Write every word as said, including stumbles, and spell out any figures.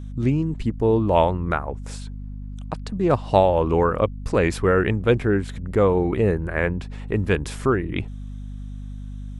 Lean people, long mouths. Ought to be a hall or a place where inventors could go in and invent free.